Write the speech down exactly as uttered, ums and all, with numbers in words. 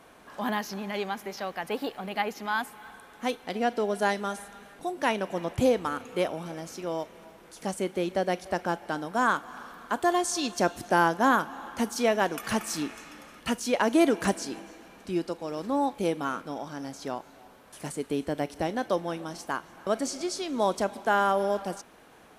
お話になりますでしょうか。ぜひお願いします。はい、ありがとうございます。今回のこのテーマでお話を聞かせていただきたかったのが、新しいチャプターが立ち上がる価値、立ち上げる価値っていうところのテーマのお話を聞かせていただきたいなと思いました。私自身もチャプターを立ち